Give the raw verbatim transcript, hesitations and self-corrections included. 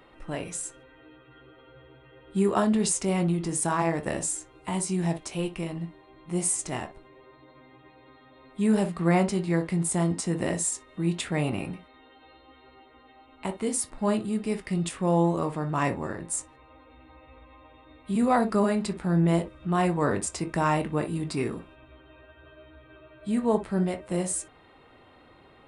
place. You understand you desire this as you have taken this step. You have granted your consent to this retraining. At this point, you give control over my words. You are going to permit my words to guide what you do. You will permit this